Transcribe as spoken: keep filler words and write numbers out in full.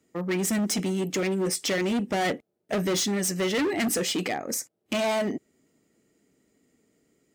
a reason to be joining this journey, but a vision is a vision, and so she goes. And